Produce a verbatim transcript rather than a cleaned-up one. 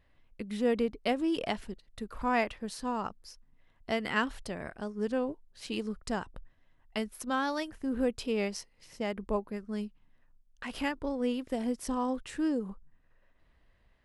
exerted every effort to quiet her sobs, and after a little she looked up, and smiling through her tears, said brokenly, "I can't believe that it's all true."